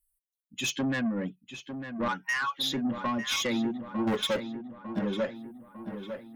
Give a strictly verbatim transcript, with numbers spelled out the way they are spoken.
Just a memory. Just a memory. Right now, signified shade, water, and as a, and as a.